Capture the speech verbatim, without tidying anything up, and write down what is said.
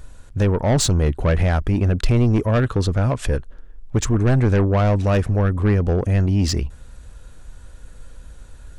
They were also made quite happy in obtaining the articles of outfit, which would render their wild life more agreeable and easy.